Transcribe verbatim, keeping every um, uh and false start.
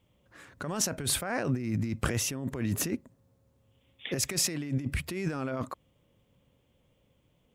Comment ça peut se faire, des, des pressions politiques? Est-ce que c'est les députés dans leur